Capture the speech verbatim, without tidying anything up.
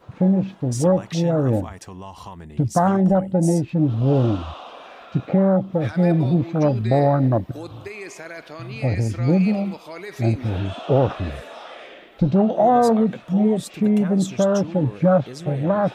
finish the work we are in, to bind up the nation's wounds, to care for him who was born of for his widow and for his orphan, to do all which may achieve and cherish a just and lasting